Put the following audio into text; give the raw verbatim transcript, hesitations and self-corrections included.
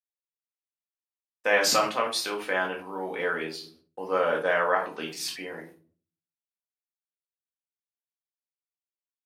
They are sometimes still found in rural areas, although they are rapidly disappearing.